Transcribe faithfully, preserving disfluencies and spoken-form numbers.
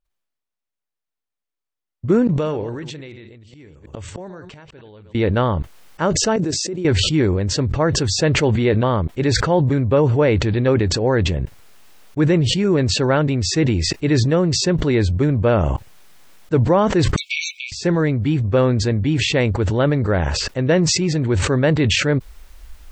Bun Bo originated in Hue, a former capital of Vietnam. Outside the city of Hue and some parts of central Vietnam, it is called Bun Bo Hue to denote its origin. Within Hue and surrounding cities, it is known simply as Bun Bo. The broth is simmering beef bones and beef shank with lemongrass, and then seasoned with fermented shrimp.